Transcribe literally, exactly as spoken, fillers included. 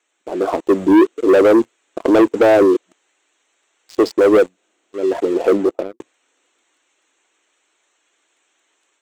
بعدين حطيت دقيق لبن، عملت بقى الصوص الابيض اللي احنا بنحبه فاهم.